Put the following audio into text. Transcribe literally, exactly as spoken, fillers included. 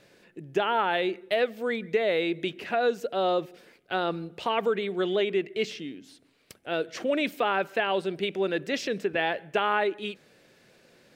die every day because of um, poverty-related issues. Uh, twenty-five thousand people, in addition to that, die each